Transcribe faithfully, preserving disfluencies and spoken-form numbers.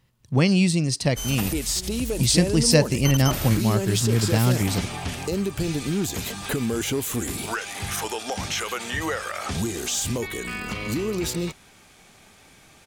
When using this technique, you simply set the in and out point markers near the boundaries of it. Independent music, commercial free. Ready for the launch of a new era. We're smoking. You're listening.